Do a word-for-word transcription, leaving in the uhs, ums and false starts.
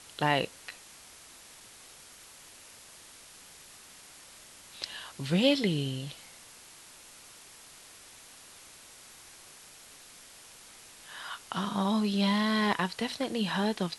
Like, really? Oh, yeah, I've definitely heard of